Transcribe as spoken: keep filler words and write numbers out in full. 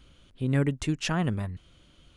He noted two Chinamen.